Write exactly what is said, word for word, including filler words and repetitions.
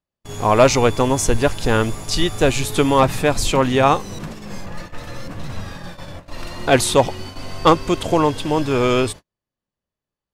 Alors là, j'aurais tendance à dire qu'il y a un petit ajustement à faire sur l'I A. Elle sort un peu trop lentement de